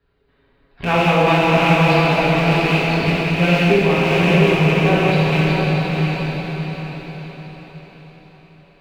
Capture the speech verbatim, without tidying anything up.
Rauha